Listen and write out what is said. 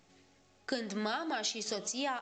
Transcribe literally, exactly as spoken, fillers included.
Când mama și soția